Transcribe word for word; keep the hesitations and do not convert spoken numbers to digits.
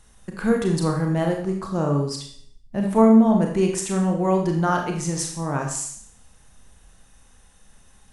The curtains were hermetically closed, and for a moment the external world did not exist for us.